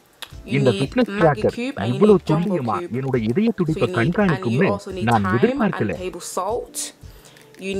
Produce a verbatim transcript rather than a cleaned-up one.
இந்த fitness tracker இவ்வளவு துல்லியமா என்னோட இதய துடிப்பை கண்காணிக்கும்னு நான் எதிர்பார்க்கல. You